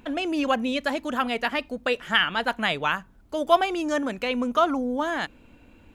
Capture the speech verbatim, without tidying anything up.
มันไม่มีวันนี้จะให้กูทำไงจะให้กูไปหามาจากไหนวะกูก็ไม่มีเงินเหมือนกันมึงก็รู้ว่า